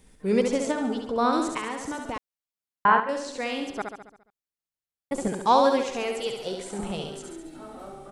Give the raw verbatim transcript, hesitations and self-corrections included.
rheumatism, weak lungs, asthma, back strains, and all other transient aches and pains.